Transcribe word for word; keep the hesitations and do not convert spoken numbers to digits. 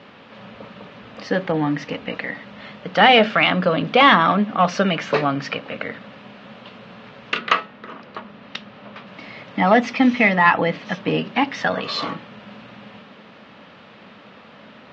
so that the lungs get bigger. The diaphragm going down also makes the lungs get bigger. Now let's compare that with a big exhalation.